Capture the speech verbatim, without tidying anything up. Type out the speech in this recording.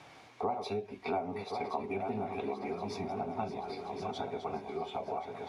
Ratchet y Clank se convierten en celebridades instantáneas, no sé qué poner los aguas.